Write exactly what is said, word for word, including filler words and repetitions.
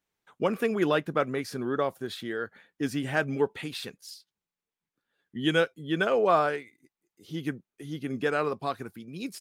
One thing we liked about Mason Rudolph this year is he had more patience. You know, you know, uh, he can he can get out of the pocket if he needs